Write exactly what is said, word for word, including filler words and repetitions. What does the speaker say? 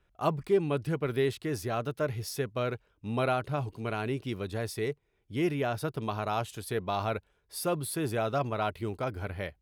اب کہ مدھیہ پردیش کے زیادہ تر حصے پر مراٹھا حکمرانی کی وجہ سے یہ ریاست مہاراشٹر سے باہر سب سے زیادہ مراٹھیوں کا گھر ہے۔